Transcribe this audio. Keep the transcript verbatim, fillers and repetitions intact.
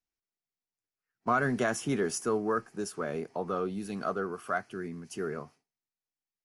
Modern gas heaters still work this way, although using other refractory material.